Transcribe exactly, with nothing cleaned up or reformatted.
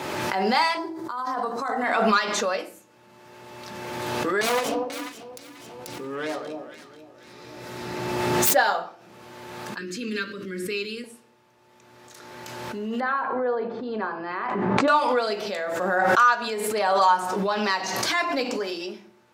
And then I'll have a partner of my choice. Really? Really? So, I'm teaming up with Mercedes. Not really keen on that. Don't really care for her. Obviously, I lost one match technically